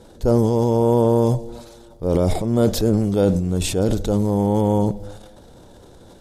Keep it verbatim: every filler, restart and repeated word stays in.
ورحمة قد نشرته